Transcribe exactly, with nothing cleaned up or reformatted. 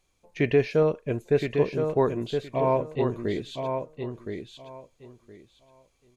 Judicial and fiscal importance all increased.